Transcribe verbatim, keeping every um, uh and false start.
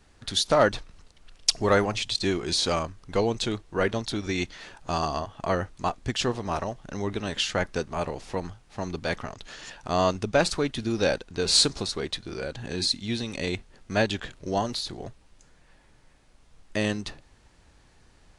to start, what I want you to do is um, go onto right onto the uh, our picture of a model, and we're going to extract that model from from the background. Uh, the best way to do that, the simplest way to do that, is using a magic wand tool, and